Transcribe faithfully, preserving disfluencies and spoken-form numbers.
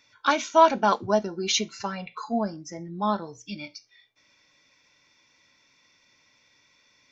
I've thought about whether we should find coins and models in it.